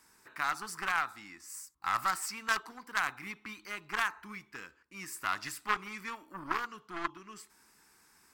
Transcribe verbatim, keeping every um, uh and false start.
Casos graves. A vacina contra a gripe é gratuita e está disponível o ano todo nos